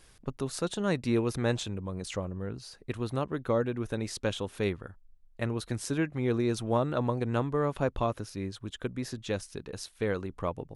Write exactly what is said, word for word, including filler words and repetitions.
But though such an idea was mentioned among astronomers, it was not regarded with any special favor, and was considered merely as one among a number of hypotheses which could be suggested as fairly probable.